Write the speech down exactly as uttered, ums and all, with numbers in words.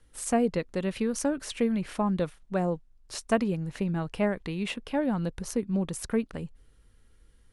say, Dick, that if you are so extremely fond of, well, studying the female character, you should carry on the pursuit more discreetly.